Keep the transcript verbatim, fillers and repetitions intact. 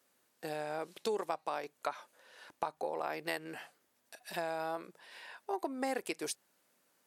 ö, turvapaikka, pakolainen, ö, onko merkitys